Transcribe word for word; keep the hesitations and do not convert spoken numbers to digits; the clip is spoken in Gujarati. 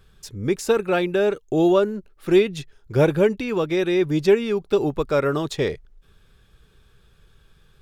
મિક્સર ગ્રાઇન્ડર, ઓવન, ફ્રિજ, ઘરઘંટી વગેરે વીજળીયુક્ત ઉપકરણો છે.